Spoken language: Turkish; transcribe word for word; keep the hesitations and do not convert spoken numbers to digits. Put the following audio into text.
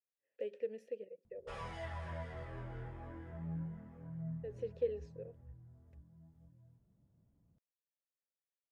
Beklemesi gerekiyor bayağı. Ve sirkeli su.